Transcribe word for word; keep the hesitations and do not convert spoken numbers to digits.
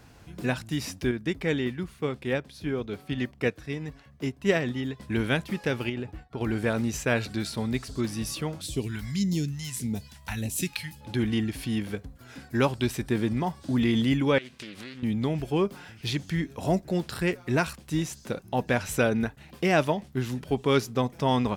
L'artiste décalé, loufoque et absurde Philippe Catherine était à Lille le vingt-huit avril pour le vernissage de son exposition sur le mignonisme à la Sécu de Lille-Fives. Lors de cet événement, où les Lillois étaient venus nombreux, j'ai pu rencontrer l'artiste en personne. Et avant, je vous propose d'entendre